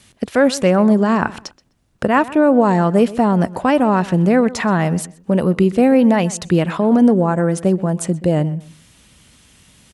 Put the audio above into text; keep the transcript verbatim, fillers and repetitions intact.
At first they only laughed, but after a while they found that quite often there were times when it would be very nice to be at home in the water as they once had been.